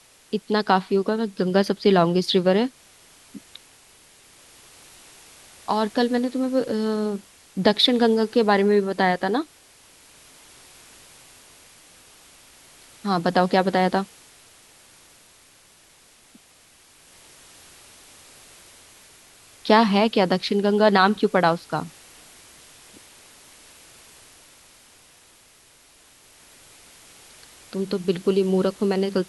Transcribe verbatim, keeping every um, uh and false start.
इतना काफी होगा, गंगा सबसे लॉन्गेस्ट रिवर है। और कल मैंने तुम्हें अ, दक्षिण गंगा के बारे में भी बताया था ना। हाँ बताओ क्या बताया था। क्या है, क्या दक्षिण गंगा नाम क्यों पड़ा उसका। तुम तो बिल्कुल ही मूर्ख हो, मैंने कल